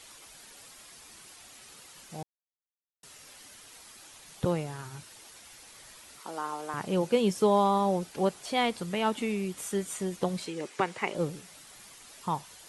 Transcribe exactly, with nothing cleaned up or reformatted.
哦，对啊，好啦好啦，诶，我跟你说，我我现在准备要去吃吃东西了，不然太饿了。好，